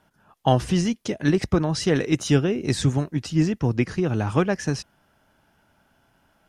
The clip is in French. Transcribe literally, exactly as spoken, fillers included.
En physique, l'exponentielle étirée est souvent utilisée pour décrire la relaxation.